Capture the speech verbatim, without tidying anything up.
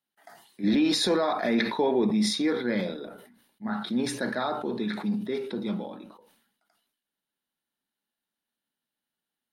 L'isola è il covo di Sir R'el, macchinista capo del Quintetto Diabolico.